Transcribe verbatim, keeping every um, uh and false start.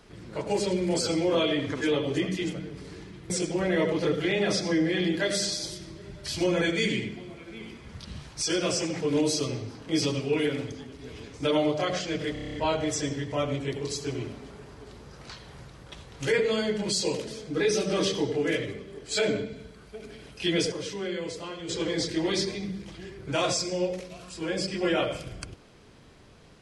Kako smo se morali prilagoditi, sebojnega potrpljenja smo imeli, kaj smo naredili. Seveda sem ponosen in zadovoljen, da imamo takšne pripadnice in pripadnike, kot ste vi. Vedno in povsod, brez zadržkov povem vsem, ki me sprašujejo o stanju v Slovenski vojski, da smo slovenski vojaki.